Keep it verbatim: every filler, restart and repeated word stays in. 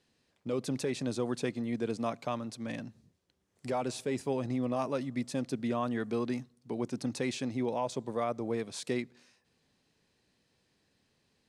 No temptation has overtaken you that is not common to man. God is faithful, and he will not let you be tempted beyond your ability, but with the temptation, he will also provide the way of escape